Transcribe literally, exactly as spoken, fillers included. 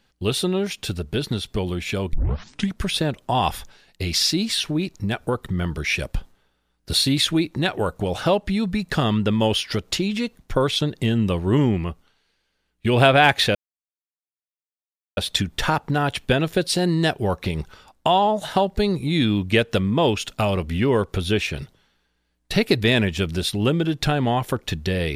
Listeners to the Business Builder Show get three percent off a C-Suite Network membership. The C-Suite Network will help you become the most strategic person in the room. You'll have access to top-notch benefits and networking, all helping you get the most out of your position. Take advantage of this limited-time offer today.